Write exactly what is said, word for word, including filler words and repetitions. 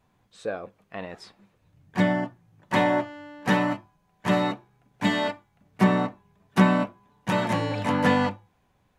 So, and it's...